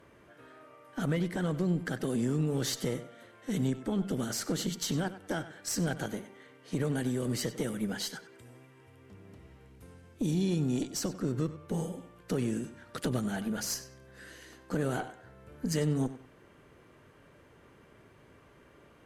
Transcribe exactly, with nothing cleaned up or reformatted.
アメリカの文化と融合して日本とは少し違った姿で広がりを見せておりました。意義即仏法という言葉があります。これは前後